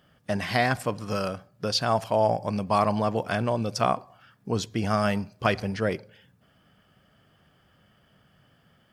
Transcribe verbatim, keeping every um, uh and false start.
and half of the, the south hall on the bottom level and on the top was behind pipe and drape.